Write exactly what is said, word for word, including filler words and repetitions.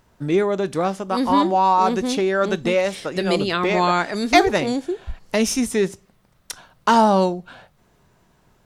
mirror, the dresser, the mm-hmm, armoire, mm-hmm, the chair, mm-hmm. the desk, the, the know, mini the armoire, mm-hmm, everything. Mm-hmm. And she says, "Oh,